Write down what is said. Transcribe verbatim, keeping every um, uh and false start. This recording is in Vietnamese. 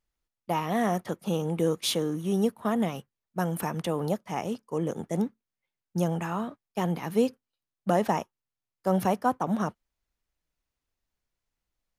đã thực hiện được sự duy nhất hóa này bằng phạm trù nhất thể của lượng tính. Nhân đó, Kant đã viết, bởi vậy, cần phải có tổng hợp